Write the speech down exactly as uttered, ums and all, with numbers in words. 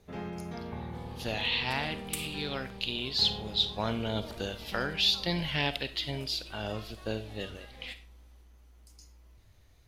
The Hadjiorkis was one of the first inhabitants of the village.